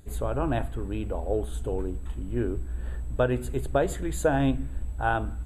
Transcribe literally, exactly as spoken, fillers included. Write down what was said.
So I don't have to read the whole story to you, but it's it's basically saying um,